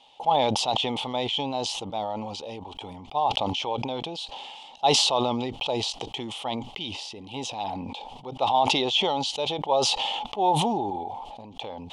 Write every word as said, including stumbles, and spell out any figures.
acquired such information as the Baron was able to impart on short notice, I solemnly placed the two-franc piece in his hand, with the hearty assurance that it was pour vous, and turned